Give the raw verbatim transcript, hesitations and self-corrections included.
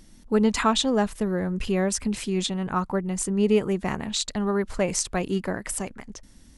When Natasha left the room, Pierre's confusion and awkwardness immediately vanished and were replaced by eager excitement.